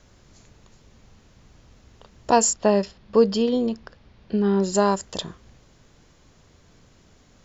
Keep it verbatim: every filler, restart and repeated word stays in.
поставь будильник на завтра